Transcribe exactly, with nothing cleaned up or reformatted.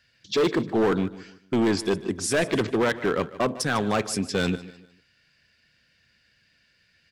Jacob Gordon, who is the executive director of Uptown Lexington,